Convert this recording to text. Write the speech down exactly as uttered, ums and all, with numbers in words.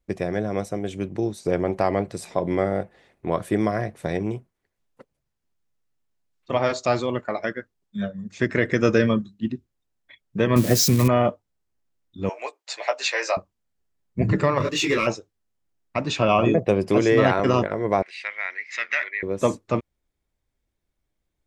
بتعملها مثلا مش بتبوظ زي ما انت عملت صحاب ما واقفين معاك، فاهمني؟ صراحة يا اسطى عايز اقول لك على حاجة. يعني فكرة كده دايما بتجيلي. دايما بحس ان انا لو مت محدش هيزعل. ممكن كمان محدش يجي العزاء. محدش يا عم هيعيط. انت بتقول حاسس ان ايه يا انا كده عم؟ يا هت- عم بعد الشر عليك، انت بتقول صدقني. ايه طب بس؟ طب